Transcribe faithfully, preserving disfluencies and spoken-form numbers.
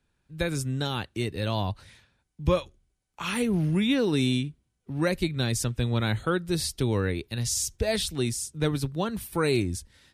that is not it at all. But I really recognized something when I heard this story, and especially there was one phrase